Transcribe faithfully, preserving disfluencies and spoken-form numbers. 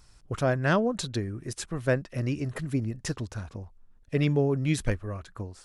What I now want to do is to prevent any inconvenient tittle-tattle, any more newspaper articles.